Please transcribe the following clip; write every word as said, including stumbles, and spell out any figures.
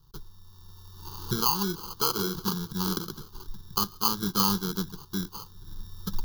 It always stutters when it's moved. I thought his eyes are just